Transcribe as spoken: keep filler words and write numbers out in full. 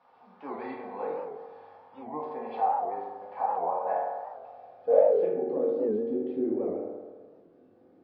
do it evenly, you will finish up with a car like that. So that's a simple process to, to uh,